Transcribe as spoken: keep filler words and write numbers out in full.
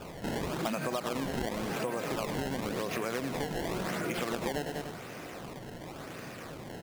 a toda, todo, todo su elenco y sobre todo